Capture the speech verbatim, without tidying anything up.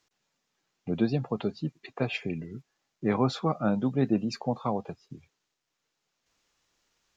Le deuxième prototype est achevé le et reçoit un doublé d'hélice contra-rotative.